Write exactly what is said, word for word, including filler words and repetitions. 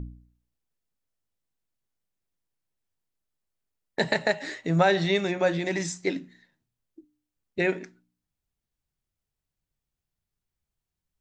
Imagino, imagino eles, ele, eu,